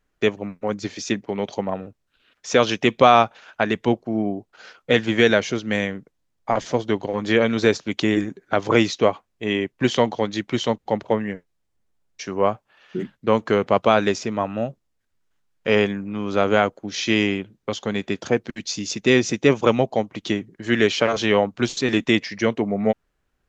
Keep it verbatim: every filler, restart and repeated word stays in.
C'était vraiment difficile pour notre maman. Certes, j'étais pas à l'époque où elle vivait la chose, mais à force de grandir, elle nous a expliqué la vraie histoire. Et plus on grandit, plus on comprend mieux, tu vois. Oui. Donc, euh, papa a laissé maman. Elle nous avait accouchés lorsqu'on était très petits. C'était, c'était vraiment compliqué, vu les charges. Et en plus, elle était étudiante au moment.